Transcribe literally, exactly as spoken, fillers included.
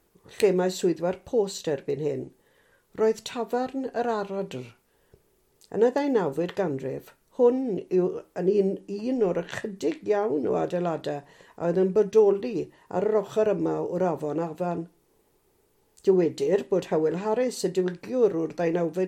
lle mae swyddfa'r post erbyn hyn, roedd tafarn yr Aradr. Yn y ddeunawfed ganrif, hwn yw yn un, un o'r ychydig iawn o adeiladau a oedd yn bodoli ar yr ochr yma o'r afon Afan. Dywedir bod Hywel Harris y diwygiwr o'r ddeunawfed